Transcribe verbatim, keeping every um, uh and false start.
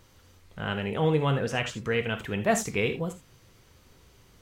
Um, and the only one that was actually brave enough to investigate was